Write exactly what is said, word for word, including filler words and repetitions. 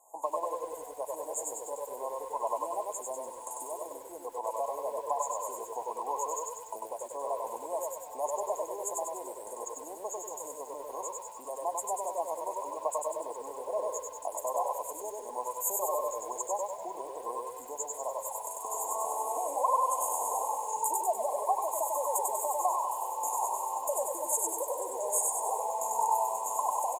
Compañeros de precipitaciones en el tercio norte por la mañana que se irán, irán remitiendo por la tarde dando paso a cielos poco nubosos en casi toda la comunidad. Las cotas de nieve se mantienen entre los quinientos y ochocientos metros y las máximas que alcanzaremos hoy no pasarán de los nueve grados. A esta hora hace frío, tenemos cero grados en Huesca, uno en Teruel y dos en Zaragoza.